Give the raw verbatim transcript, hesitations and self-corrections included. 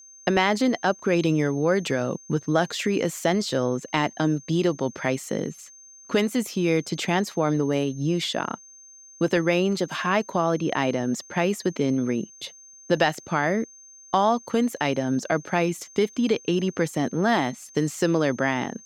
Imagine upgrading your wardrobe with luxury essentials at unbeatable prices. Quince is here to transform the way you shop. With a range of high-quality items priced within reach. The best part? All Quince items are priced fifty to eighty percent less than similar brands.